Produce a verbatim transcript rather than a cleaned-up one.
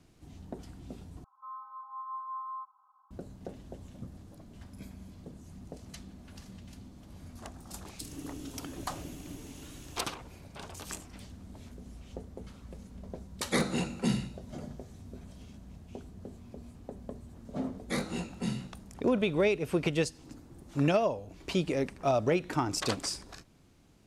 It would be great if we could just know peak uh, rate constants.